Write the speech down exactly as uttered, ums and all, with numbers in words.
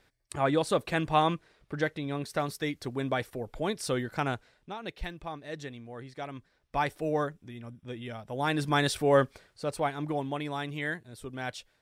Uh, you also have KenPom projecting Youngstown State to win by four points. So you're kind of not in a KenPom edge anymore. He's got him by four. The, you know, the uh, the line is minus four. So that's why I'm going money line here. And this would match